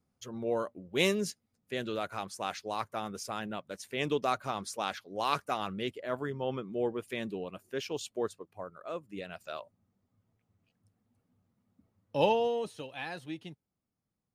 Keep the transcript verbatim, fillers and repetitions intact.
or more wins. FanDuel.com slash locked on to sign up. That's FanDuel.com slash locked on. Make every moment more with FanDuel, an official sportsbook partner of the N F L. Oh, so as we can